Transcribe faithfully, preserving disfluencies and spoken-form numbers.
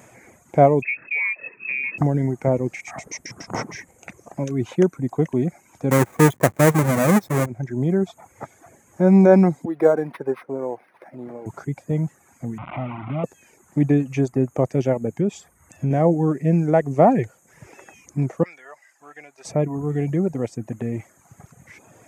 Paddle. Morning we paddled all the way here pretty quickly. Did our first Papagna on ice, eleven hundred meters. And then we got into this little tiny little creek thing and we paddled up. We did just did Portage Herbapus. And now we're in Lac Vert. And from there, we're going to decide what we're going to do with the rest of the day.